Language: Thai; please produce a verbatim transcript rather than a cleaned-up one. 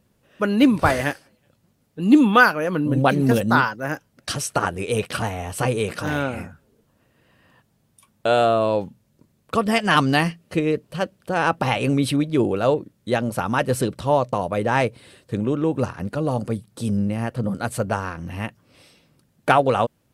มันนิ่มไปฮะมันนิ่มมากเลยมันเหมือนมันเหมือนคัสตาร์ดนะฮะคัสตาร์ดหรือเอแคลร์ไส้เอแคลร์เอ่อก็แนะนำนะคือถ้าถ้าอาแปะยังมีชีวิตอยู่แล้วยังสามารถจะสืบทอดต่อไปได้ถึงรุ่นลูกหลานก็ลองไปกินเนี่ยถนนอัสดางนะฮะเกาเหลา